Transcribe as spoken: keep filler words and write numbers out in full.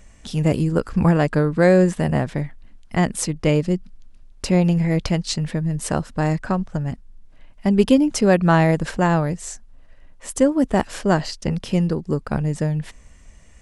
thinking that you look more like a rose than ever," answered David, turning her attention from himself by a compliment, and beginning to admire the flowers, still with that flushed and kindled look on his own face.